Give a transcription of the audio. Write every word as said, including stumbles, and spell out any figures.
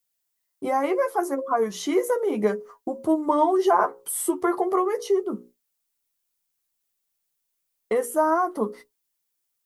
E aí vai fazer o raio-x, amiga, o pulmão já super comprometido. Exato.